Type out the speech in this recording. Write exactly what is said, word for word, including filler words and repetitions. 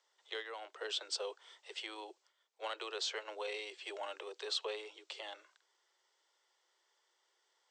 You're your own person, so if you want to do it a certain way, if you want to do it this way, you can.